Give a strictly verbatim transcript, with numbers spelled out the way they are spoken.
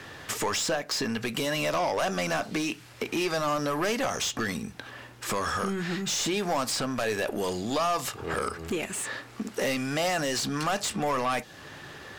for sex in the beginning at all. That may not be even on the radar screen for her. Mm-hmm. She wants somebody that will love her. Yes. A man is much more like